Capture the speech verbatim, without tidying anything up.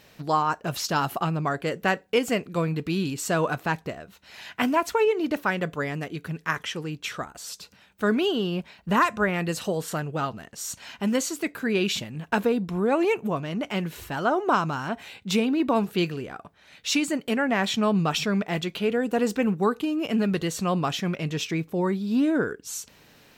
lot of stuff on the market that isn't going to be so effective. And that's why you need to find a brand that you can actually trust. For me, that brand is Wholesun Wellness, and this is the creation of a brilliant woman and fellow mama, Jamie Bonfiglio. She's an international mushroom educator that has been working in the medicinal mushroom industry for years.